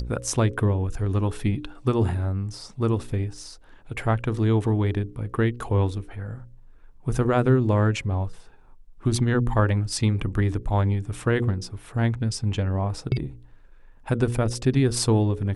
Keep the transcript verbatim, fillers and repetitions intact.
that slight girl with her little feet, little hands, little face, attractively overweighted by great coils of hair, with a rather large mouth, whose mere parting seemed to breathe upon you the fragrance of frankness and generosity, had the fastidious soul of an